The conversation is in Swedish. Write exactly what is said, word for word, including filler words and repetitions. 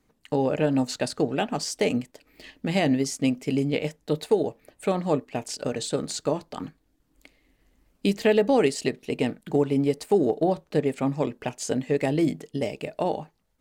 och Rönnowska skolan har stängt med hänvisning till linje ett och två från hållplats Öresundsgatan. I Trelleborg slutligen går linje två åter ifrån hållplatsen Högalid läge A.